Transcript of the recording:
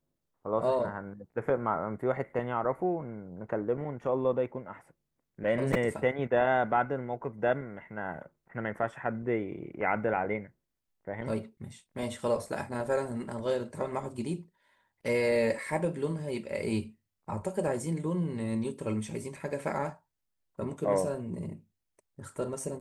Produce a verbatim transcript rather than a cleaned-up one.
خلاص اه، احنا هنتفق مع في واحد تاني اعرفه، نكلمه ان شاء الله ده يكون احسن. لان خلاص اتفقنا. التاني ده بعد الموقف ده م- احنا احنا ما ينفعش حد ي- يعدل علينا، فاهم؟ طيب ماشي ماشي خلاص، لا احنا فعلا هن- هنغير التعامل مع واحد جديد. آه حابب لونها يبقى ايه؟ اعتقد عايزين لون نيوترال، مش عايزين حاجة فاقعة. فممكن اه مثلا نختار مثلا